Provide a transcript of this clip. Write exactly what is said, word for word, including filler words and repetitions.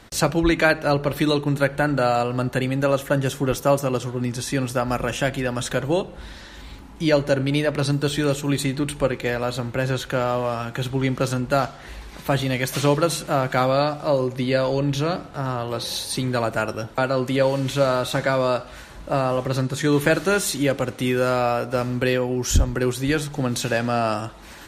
S'ha publicat el perfil del contractant del manteniment de les franges forestals de les urbanitzacions de Mas-Reixac i de Mascarbó, i el termini de presentació de sol·licituds perquè les empreses que, que es vulguin presentar facin aquestes obres acaba el dia onze a les cinc de la tarda. Ara el dia onze s'acaba la presentació d'ofertes i a partir de, de en, breus, en breus dies començarem a,